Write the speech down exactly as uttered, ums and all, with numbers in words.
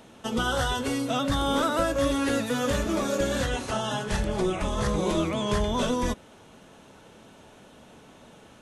أماني أماني وريحان وعود